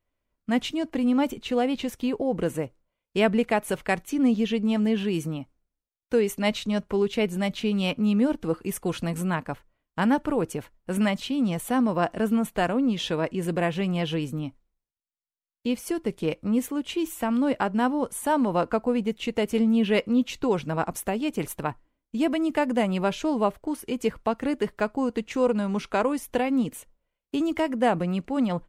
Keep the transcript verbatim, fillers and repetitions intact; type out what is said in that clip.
начнет принимать человеческие образы и облекаться в картины ежедневной жизни, то есть начнет получать значение не мертвых и скучных знаков, а, напротив, значение самого разностороннейшего изображения жизни. И все-таки не случись со мной одного самого, как увидит читатель ниже, ничтожного обстоятельства, я бы никогда не вошел во вкус этих покрытых какую-то черную мушкарой страниц и никогда бы не понял,